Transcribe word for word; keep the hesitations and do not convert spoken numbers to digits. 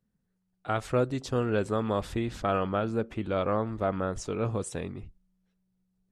افرادی چون رضا مافی، فرامرز پیلارام و منصور حسینی